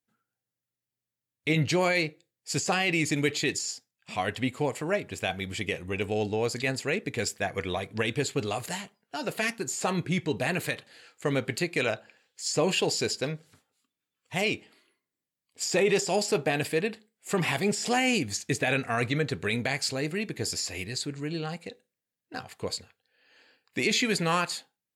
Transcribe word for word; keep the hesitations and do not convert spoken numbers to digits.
enjoy societies in which it's hard to be caught for rape. Does that mean we should get rid of all laws against rape? Because that would like rapists would love that? No, the fact that some people benefit from a particular social system. Hey, sadists also benefited from having slaves. Is that an argument to bring back slavery because the sadists would really like it? No, of course not. The issue is not